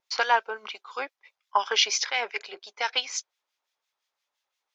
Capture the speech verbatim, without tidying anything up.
seul album du groupe enregistré avec le guitariste